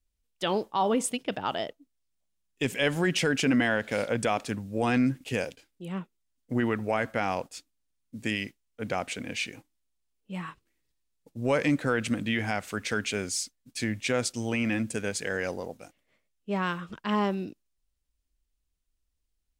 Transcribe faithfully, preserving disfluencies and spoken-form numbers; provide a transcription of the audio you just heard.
don't always think about it. If every church in America adopted one kid, yeah, we would wipe out the adoption issue. Yeah. What encouragement do you have for churches to just lean into this area a little bit? Yeah. Um,